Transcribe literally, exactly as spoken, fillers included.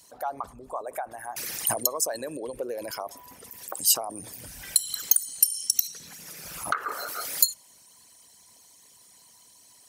การหมักหมูก่อนแล้วกันนะฮะครับแล้วก็ใส่เนื้อหมูลงไปเลยนะครับชาม